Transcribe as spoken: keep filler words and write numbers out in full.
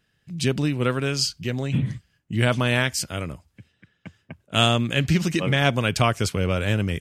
Ghibli, whatever it is, Gimli. You have my axe. I don't know. Um, and people get mad when I talk this way about anime.